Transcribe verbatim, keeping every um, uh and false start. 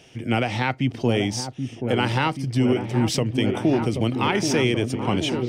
not a happy place, and I have to do it through something cool, because when I say it, it's a punishment.